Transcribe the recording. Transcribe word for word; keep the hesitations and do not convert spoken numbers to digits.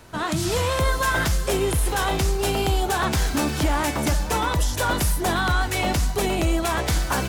Звонила и звонила, молчать о том, что с нами было.